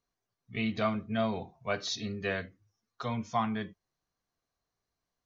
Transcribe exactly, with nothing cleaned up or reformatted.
We don't know what's in the confounded